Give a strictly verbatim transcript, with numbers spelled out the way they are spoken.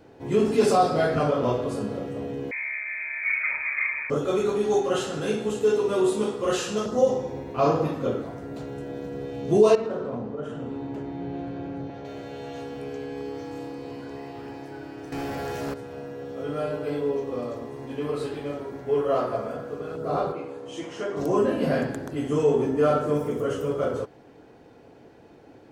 Youth के साथ बैठना मैं बहुत पसंद करता हूँ, और कभी कभी वो प्रश्न नहीं पूछते तो मैं उसमें प्रश्न को आरोपित करता हूँ, बुआई करता हूँ प्रश्न। अभी मैं कहीं वो यूनिवर्सिटी में बोल रहा था मैं, तो मैंने कहा कि शिक्षक वो नहीं है कि जो विद्यार्थियों के प्रश्नों का